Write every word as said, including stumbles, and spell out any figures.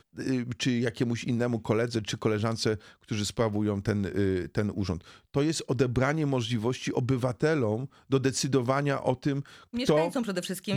czy jakiemuś innemu koledze, czy koleżance, którzy sprawują ten, ten urząd. To jest odebranie możliwości obywatelom do decydowania o tym, kto... Mieszkańcom przede wszystkim.